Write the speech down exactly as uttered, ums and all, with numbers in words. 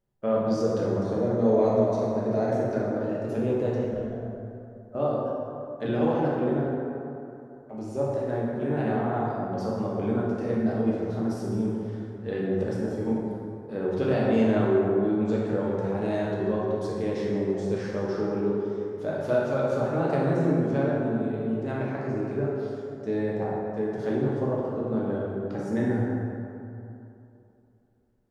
اه بالظبط، لما اتخرجنا وقعدنا مع اصحابنا كده، عارف انت لما الاحتفاليه بتاعت ال... اه اللي هو احنا كلنا، بالظبط احنا كلنا يا جماعه انبسطنا، كلنا تعبنا قوي في الخمس سنين اللي درسنا فيهم. آه، وطلع عينينا ومذاكره وامتحانات وضغط وسكاشن ومستشفى وشغل. ف... ف... ف... فاحنا كان لازم فعلا ن- نعمل حاجه زي كده، ت... تع- ت- تخلينا نفرغ طاقتنا اللي مخزنينها.